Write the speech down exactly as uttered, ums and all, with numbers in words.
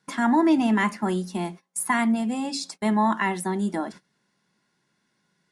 تمام نعمت‌هایی که سرنوشت به ما ارزانی داد.